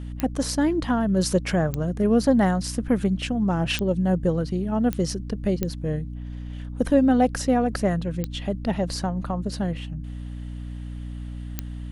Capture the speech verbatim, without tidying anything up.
At the same time as the traveller, there was announced the provincial marshal of nobility on a visit to Petersburg, with whom Alexey Alexandrovitch had to have some conversation.